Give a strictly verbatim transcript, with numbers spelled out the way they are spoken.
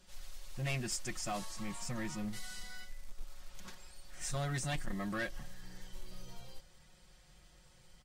The name just sticks out to me for some reason. It's the only reason I can remember it.